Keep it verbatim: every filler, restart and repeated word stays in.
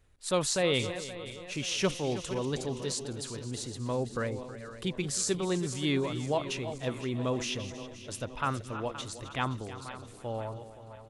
So saying, she shuffled to a little distance with Missus Mowbray, keeping Sybil in view and watching every motion, as the panther watches the gambols of the fawn.